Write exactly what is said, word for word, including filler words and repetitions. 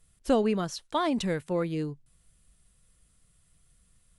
So we must find her for you.